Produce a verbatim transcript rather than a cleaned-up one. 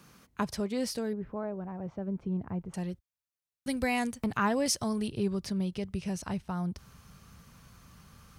I've told you the story before. When I was seventeen, I decided to clothing brand, and I was only able to make it because I found